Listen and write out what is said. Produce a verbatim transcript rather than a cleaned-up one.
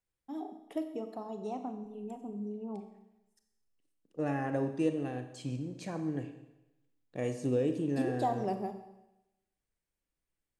Á, click vô coi giá bao nhiêu, giá bao nhiêu. Là đầu tiên là chín trăm này, cái dưới thì là chín trăm là hả?